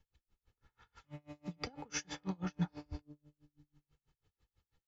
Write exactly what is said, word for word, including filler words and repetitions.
Не так уж и сложно.